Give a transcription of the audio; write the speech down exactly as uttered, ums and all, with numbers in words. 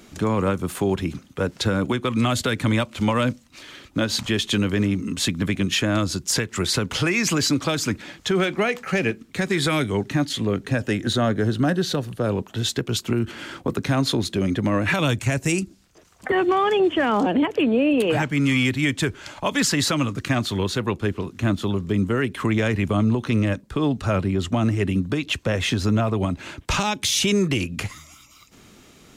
God, over forty. But uh, we've got a nice day coming up tomorrow. No suggestion of any significant showers, et cetera. So please listen closely. To her great credit, Kathy Zygiel, Councillor Kathy Zygiel, has made herself available to step us through what the council's doing tomorrow. Hello, Kathy. Good morning, John. Happy New Year. Happy New Year to you too. Obviously, someone at the council or several people at the council have been very creative. I'm looking at pool party as one heading, beach bash as another one, park shindig.